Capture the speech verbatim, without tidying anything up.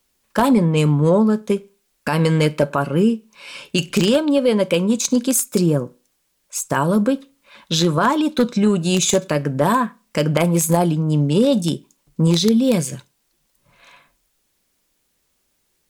каменные молоты, каменные топоры и кремниевые наконечники стрел. Стало быть, живали тут люди еще тогда, когда не знали ни меди, ни железа.